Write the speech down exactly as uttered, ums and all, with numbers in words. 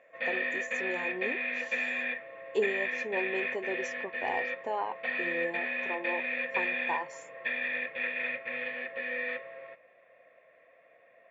tantissimi anni e finalmente l'ho riscoperta e trovo fantastica.